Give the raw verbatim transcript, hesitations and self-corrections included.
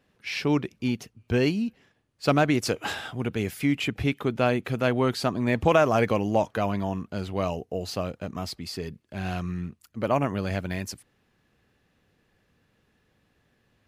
should it be? So maybe it's a, would it be a future pick? Could they could they work something there? Port Adelaide have got a lot going on as well, also, it must be said. Um, but I don't really have an answer.